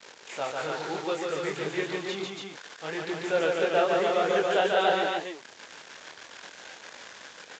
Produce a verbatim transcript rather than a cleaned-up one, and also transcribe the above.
साखर खूपच कमी झाली तुमची आणि तुमचा रक्तदाब वाढत चालला आहे.